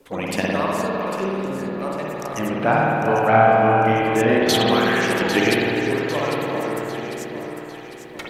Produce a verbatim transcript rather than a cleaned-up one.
twenty ten. And with that, we'll wrap up our game today. This reminder is the biggest